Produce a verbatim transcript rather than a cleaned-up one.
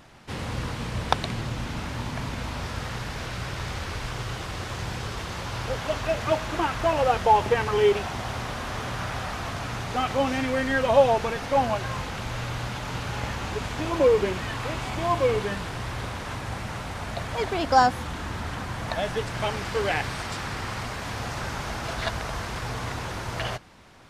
Oh, come on, follow that ball, camera lady. It's not going anywhere near the hole, but it's going. It's still moving. It's still moving. It's pretty close. As it's come to rest.